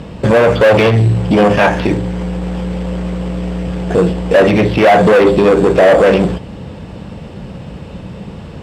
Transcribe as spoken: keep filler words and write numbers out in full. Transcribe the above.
If you want to plug in, you don't have to. Because as you can see, I Blaze do it without running